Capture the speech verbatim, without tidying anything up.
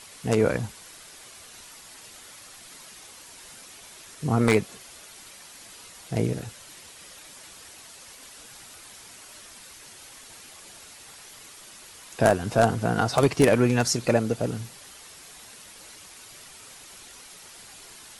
ايوه ايوه. مهم جدا. ايوه ايوه. فعلا فعلا فعلا، أنا اصحابي كتير قالوا لي نفس الكلام ده فعلا.